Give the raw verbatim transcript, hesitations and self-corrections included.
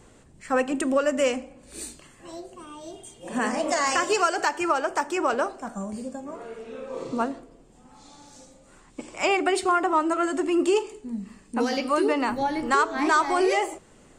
সবাইকে একটু বলে দে। হ্যাঁ তাকিয়ে বলো তাকিয়ে বলো তাকিয়ে বলো তাকাও দিকে তাকাও বল। এই নেল পালিশ পরানোটা বন্ধ করে দাও তো পিঙ্কি। বলবে না না না বললে